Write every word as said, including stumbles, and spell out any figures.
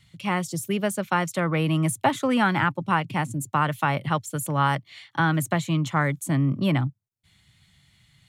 Just leave us a five-star rating, especially on Apple Podcasts and Spotify. It helps us a lot, um, especially in charts and, you know,